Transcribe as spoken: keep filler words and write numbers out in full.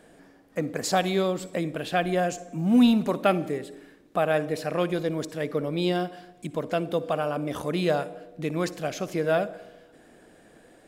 empresarios e empresarias muy importantes para el desarrollo de nuestra economía y, por tanto, para la mejoría de nuestra sociedad.